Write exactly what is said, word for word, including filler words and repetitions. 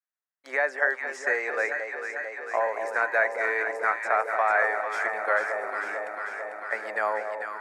You guys heard me say, like, oh, he's not that good, he's not top five shooting guards in the league. And, you know,